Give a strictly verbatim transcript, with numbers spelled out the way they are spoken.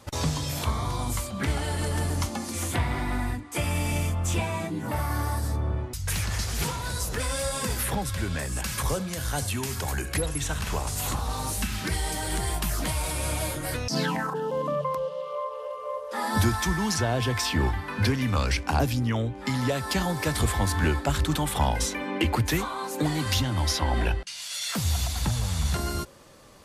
France Bleu, Saint-Étienne-Loire. France Bleu. France Bleu Maine, première radio dans le cœur des Sarthois. France Bleu Maine. De Toulouse à Ajaccio, de Limoges à Avignon, il y a quarante-quatre France Bleu partout en France. Écoutez, on est bien ensemble.